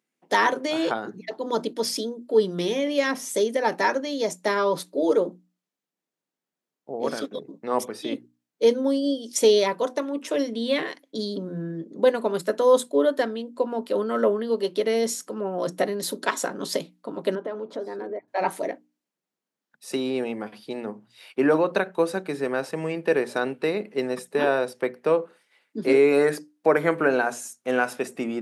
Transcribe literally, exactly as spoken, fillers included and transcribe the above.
Tarde, Ajá. ya como tipo cinco y media, seis de la tarde y ya está oscuro. Eso Órale. No, pues sí, sí. es muy se acorta mucho el día y, mm, bueno, como está todo oscuro, también como que uno lo único que quiere es como estar en su casa, no sé, como que no tengo muchas ganas de estar afuera. Sí, me imagino. Y luego otra cosa que se me hace muy interesante en este Ajá, aspecto ujú. es, por ejemplo, en las en las festividades.